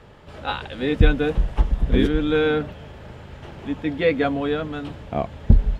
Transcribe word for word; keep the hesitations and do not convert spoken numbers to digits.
Nej, vet jag inte. Det är väl uh, lite geggamoja, men... Ja.